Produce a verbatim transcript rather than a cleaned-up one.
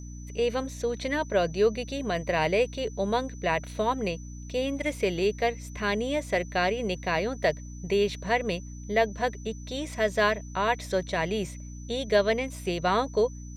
एवं सूचना प्रौद्योगिकी मंत्रालय के उमंग प्लेटफ़ॉर्म ने केंद्र से लेकर स्थानीय सरकारी निकायों तक देश भर में लगभग इक्कीस हजार आठ सौ चालीस ई गवर्नेंस सेवाओं को